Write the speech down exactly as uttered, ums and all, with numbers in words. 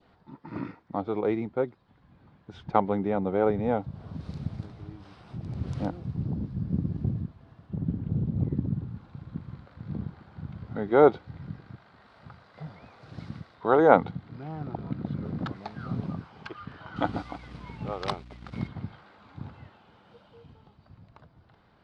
Nice little eating pig. Just tumbling down the valley now. Yeah. Very good. Brilliant. No, no, no. Well done.